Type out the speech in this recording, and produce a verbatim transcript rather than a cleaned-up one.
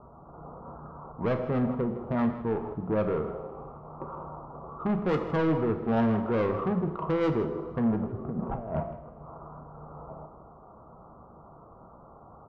Let them take counsel together. Who foretold this long ago? Who declared it from the distant past?